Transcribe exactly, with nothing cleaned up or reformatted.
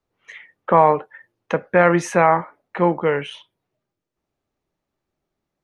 called the Parisa Cougars.